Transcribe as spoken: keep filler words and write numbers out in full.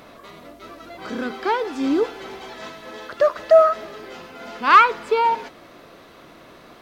Крокодил. Кто-кто? Катя.